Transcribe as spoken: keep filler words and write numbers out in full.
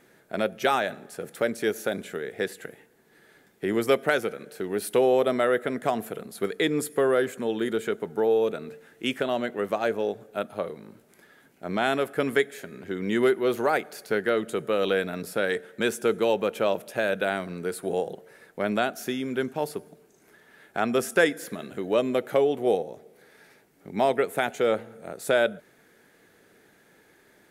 and a giant of twentieth century history. He was the president who restored American confidence with inspirational leadership abroad and economic revival at home. A man of conviction who knew it was right to go to Berlin and say, "Mister Gorbachev, tear down this wall," when that seemed impossible. And the statesman who won the Cold War, who Margaret Thatcher uh, said,